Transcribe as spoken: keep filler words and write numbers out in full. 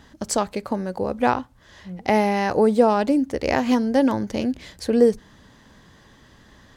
att saker kommer gå bra. Mm. Eh, och gör det inte det, händer någonting, så lite